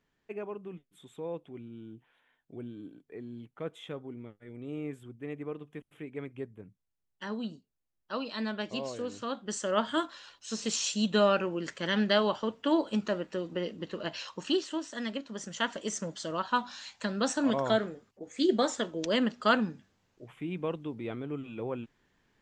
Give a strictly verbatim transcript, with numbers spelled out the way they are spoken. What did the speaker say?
حاجة برضو الصوصات وال والكاتشب والمايونيز والدنيا دي برضو بتفرق جامد جدا. قوي قوي. انا بجيب اه يعني. صوصات بصراحه، صوص الشيدر والكلام ده واحطه. انت بت- ب- بتبقى، وفي صوص انا جبته بس مش عارفه اسمه بصراحه، كان بصل اه متكرمل وفي بصل جواه متكرمل. وفي برضو بيعملوا اللي هو